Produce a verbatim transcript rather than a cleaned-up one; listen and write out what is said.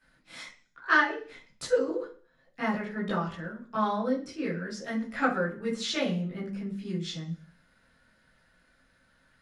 I, too, added her daughter, all in tears and covered with shame and confusion.